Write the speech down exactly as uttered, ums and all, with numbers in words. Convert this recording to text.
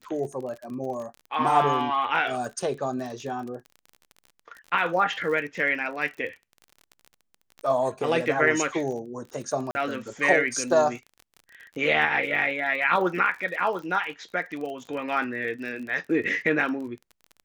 cool for like a more uh, modern I, uh, take on that genre. I watched Hereditary and I liked it. Oh, okay. I liked yeah, it very much. Cool. Where it takes on like that was the, a the very good stuff. movie. Yeah, yeah, yeah, yeah. I was not gonna. I was not expecting what was going on in, in, in, that, in that movie.